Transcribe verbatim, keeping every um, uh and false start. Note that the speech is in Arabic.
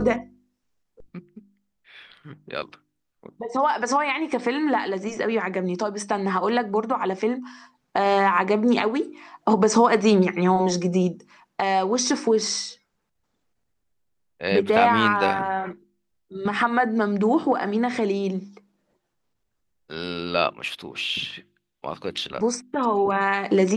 ده. يلا. بس هو بس هو يعني كفيلم لا لذيذ قوي وعجبني. طيب استنى هقول لك برضو على فيلم آه عجبني قوي. هو بس هو قديم يعني هو مش جديد. آه وش في وش آه، بتاع مين ده؟ بتاع آه، محمد ممدوح وأمينة خليل. لا ما شفتوش، ما اعتقدش، لا. بص هو لذيذ